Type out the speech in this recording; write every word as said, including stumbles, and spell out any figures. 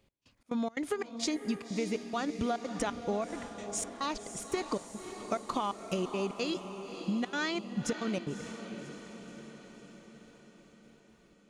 For more information, you can visit one blood dot org slash sickle or call eight eight eight, nine, donate.